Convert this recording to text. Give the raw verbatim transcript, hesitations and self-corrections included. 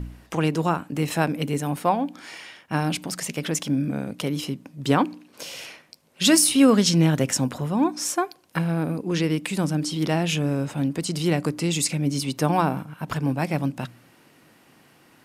Pour les droits des femmes et des enfants, euh, je pense que c'est quelque chose qui me qualifie bien. Je suis originaire d'Aix-en-Provence, euh, où j'ai vécu dans un petit village, euh, enfin une petite ville à côté jusqu'à mes dix-huit ans, euh, après mon bac, avant de partir.